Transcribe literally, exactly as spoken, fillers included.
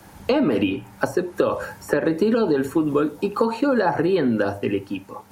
Emery aceptó, se retiró del fútbol y cogió las riendas del equipo.